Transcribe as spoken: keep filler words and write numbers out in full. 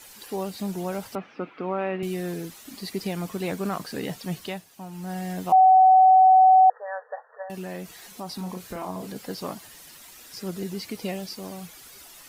två som går oftast, så då är det ju diskutera med kollegorna också jättemycket om eh, vad eller vad som har gått bra och lite så. Så det diskuteras och